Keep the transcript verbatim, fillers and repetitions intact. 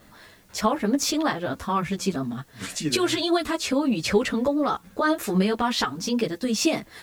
乔什么卿来着？陶老师记得吗？就是因为他求雨求成功了，官府没有把赏金给他兑现，